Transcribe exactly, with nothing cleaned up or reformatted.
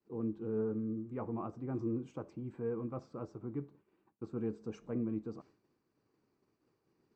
und ähm, wie auch immer, also die ganzen Stative und was es alles dafür gibt, das würde jetzt das sprengen, wenn ich das